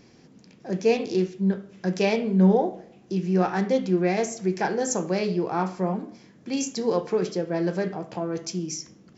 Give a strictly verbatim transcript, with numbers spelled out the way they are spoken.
again if no again no if you are under duress regardless of where you are from please do approach the relevant authorities